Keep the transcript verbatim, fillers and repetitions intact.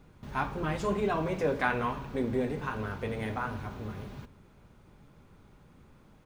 ครับคุณไม้ช่วงที่เราไม่เจอกันเนาะหนึ่งเดือนที่ผ่านมาเป็นยังไงบ้างครับคุณไม้